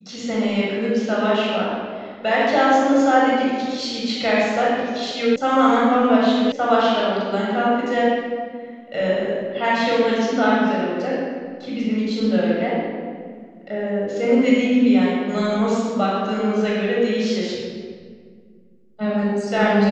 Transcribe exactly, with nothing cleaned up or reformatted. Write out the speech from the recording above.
iki seneye yakın bir savaş var. Belki aslında sadece iki kişiyi çıkarsak, iki kişi yok, tamamen bambaşka bir savaşlar ortadan kalkacak. Eee, her şey onlar için daha güzel olacak ki bizim için de öyle. Eee, senin dediğin gibi, yani, buna nasıl baktığımıza göre değişir. Evet, bence